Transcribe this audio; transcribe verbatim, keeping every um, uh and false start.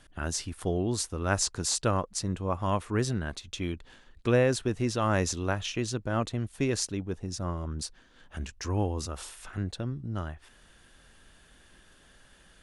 As he falls, the Lascar starts into a half-risen attitude, glares with his eyes, lashes about him fiercely with his arms, and draws a phantom knife.